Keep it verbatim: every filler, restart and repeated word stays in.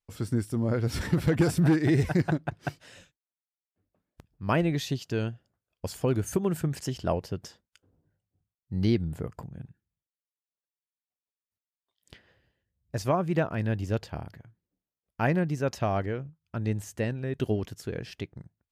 Fürs nächste Mal, das vergessen wir eh. Meine Geschichte aus Folge fünfundfünfzig lautet Nebenwirkungen. Es war wieder einer dieser Tage. Einer dieser Tage, an denen Stanley drohte zu ersticken.